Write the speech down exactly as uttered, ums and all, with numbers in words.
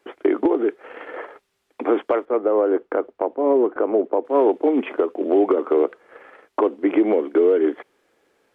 девяностые годы паспорта давали как попало, кому попало. Помните, как у Булгакова кот-бегемот говорит?